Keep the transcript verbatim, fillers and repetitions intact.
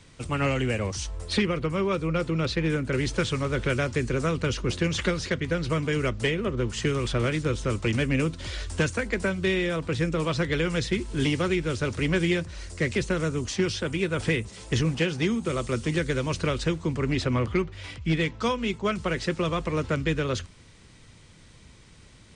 Manuel Oliveros. Sí, Bartomeu ha donat una sèrie d'entrevistes on ha declarat, entre d'altres qüestions, que els capitans van veure bé la reducció del salari des del primer minut. Destaca també el president del Barça que Leo Messi li va dir des del primer dia que aquesta reducció s'havia de fer. És un gest, diu, de la plantilla que demostra el seu compromís amb el club i de com i quan, per exemple, va parlar també de les